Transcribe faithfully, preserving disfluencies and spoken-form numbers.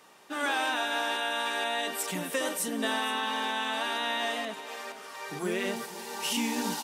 Rides can fill tonight with you.